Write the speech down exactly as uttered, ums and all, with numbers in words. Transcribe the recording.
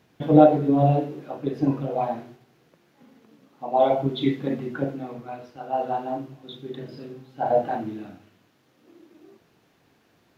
खुला के द्वारा ऑपरेशन करवाए, हमारा कोई चीज़ का दिक्कत नहीं होगा। सारा लालम हॉस्पिटल से सहायता मिला।